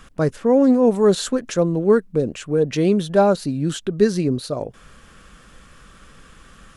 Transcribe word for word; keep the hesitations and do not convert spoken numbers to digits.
by throwing over a switch on the workbench where James Darcy used to busy himself.